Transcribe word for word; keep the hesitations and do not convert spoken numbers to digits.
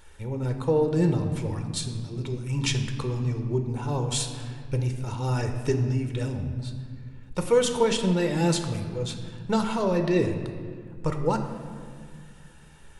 When I called in on Florence in the little ancient colonial wooden house beneath the high, thin-leaved elms, the first question they asked me was not how I did, but what